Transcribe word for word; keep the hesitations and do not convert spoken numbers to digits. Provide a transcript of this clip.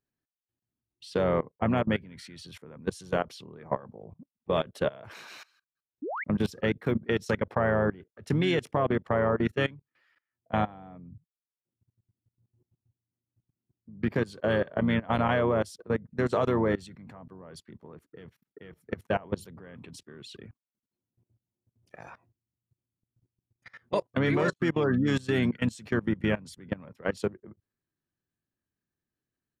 So I'm not making excuses for them. This is absolutely horrible, but uh, I'm just, it could, it's like a priority. To me, it's probably a priority thing. Um, because I, I mean, on iOS, like there's other ways you can compromise people if, if, if, if that was the grand conspiracy. Yeah. Well, I mean, most people are using insecure V P Ns to begin with, right? So